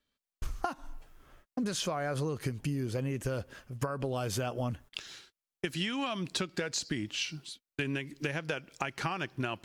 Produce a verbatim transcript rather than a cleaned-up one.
I'm just sorry. I was a little confused. I needed to verbalize that one. If you um took that speech, then they, they have that iconic now